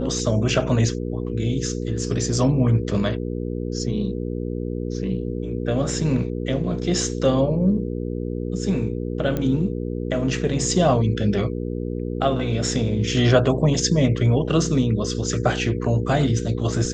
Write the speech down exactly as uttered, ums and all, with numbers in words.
tradução do japonês para o português, eles precisam muito, né? Sim, sim. Então, assim, é uma questão, assim, para mim é um diferencial, entendeu? Além, assim, de já ter o conhecimento em outras línguas, você partir para um país, né, que você